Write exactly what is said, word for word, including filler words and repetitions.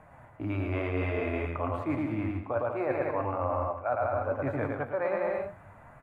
i consigli di quartiere con, tra tantissime preferenze,